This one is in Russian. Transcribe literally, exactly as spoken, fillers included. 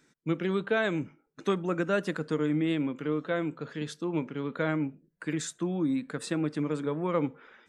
Мы привыкаем к той благодати, которую имеем, мы привыкаем ко Христу, мы привыкаем к кресту и ко всем этим разговорам.